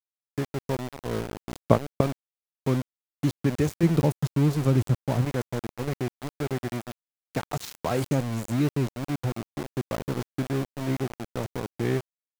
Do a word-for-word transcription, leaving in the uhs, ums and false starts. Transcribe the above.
spannend. Und ich bin deswegen drauf gestoßen, weil ich ja vor einiger Zeit in einer Newsletter gelesen Gasspeicher, Serie, Digitalisierung für weitere Stilllegung und ich dachte, okay,